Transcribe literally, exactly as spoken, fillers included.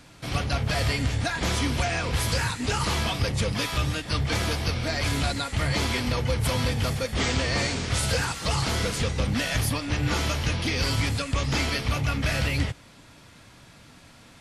But I'm betting that you will stand up. I'll let you live a little bit with the pain that I bring. You know it's only the beginning. Step up, cause you're the next one in line to kill. You don't believe it, but I'm betting